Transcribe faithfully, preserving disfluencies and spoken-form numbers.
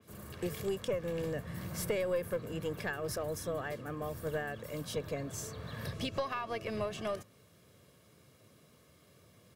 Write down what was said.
If we can stay away from eating cows also, I'm, I'm all for that, and chickens. People have like emotional